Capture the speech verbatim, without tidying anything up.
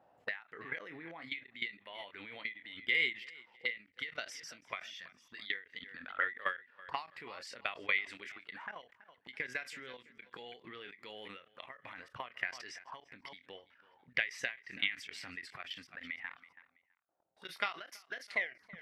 that, but really we want you to be involved and we want you to be engaged and give us some questions that you're thinking about, or, or talk to us about ways in which we can help, because that's real the goal really the goal and the, the heart behind this podcast is helping people dissect and answer some of these questions that they may have. So Scott, let's let's talk